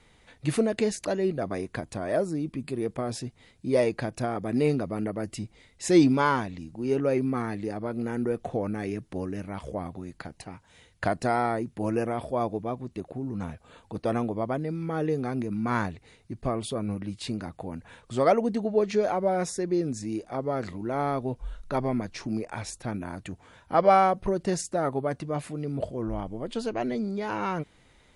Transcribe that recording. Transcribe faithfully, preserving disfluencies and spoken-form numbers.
Ngifuna ke sicale indaba yeQatar. Yazi ibhigiri yephasi iya eQatar banenga abantu abathi seyimali kuyelwa imali abakunanto ekhona yebhola eragwako eQatar. Qatar ibhola eragwako bakude khulu nayo kodwa ngoba banemali engangemali iphaliswano lichinga khona. Kuzwakala ukuthi kubotshwe abasebenzi abadlulako kaba machumi asithandathu aba protestako bathi bafuna imiholo wabo batsho sebanenyanga